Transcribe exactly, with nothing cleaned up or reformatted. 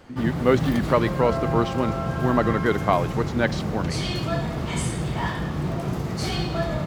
You, most of you probably crossed the first one. Where am I going to go to college? What's next for me?